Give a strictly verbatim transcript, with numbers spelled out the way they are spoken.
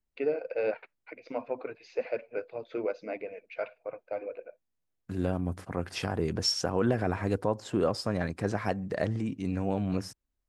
كده آه، حاجة اسمها فقرة الساحر طه دسوقي وأسماء جلال، مش عارف اتفرجت عليه ولا لأ. لا ما اتفرجتش عليه، بس هقول لك على حاجه. طه دسوقي اصلا يعني كذا حد قال لي ان هو ممثل